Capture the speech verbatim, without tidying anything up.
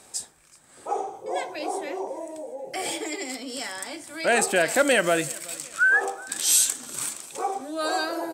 Is that Racetrack? Yeah, it's Racetrack. Racetrack, come here, buddy.